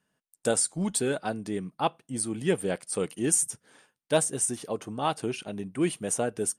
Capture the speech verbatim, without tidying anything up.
Das Gute an dem Abisolierwerkzeug ist, dass es sich automatisch an den Durchmesser des